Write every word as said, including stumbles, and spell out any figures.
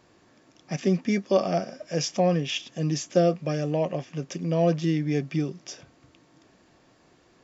I think people are astonished and disturbed by a lot of the technology we have built